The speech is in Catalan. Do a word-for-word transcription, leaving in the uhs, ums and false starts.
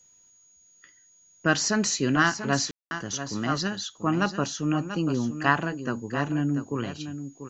Per sancionar les faltes comeses quan la persona tingui un càrrec de govern en un col·legi.